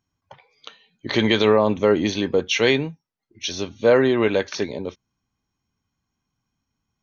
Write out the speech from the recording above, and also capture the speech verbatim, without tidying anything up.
You can get around very easily by train, which is a very relaxing and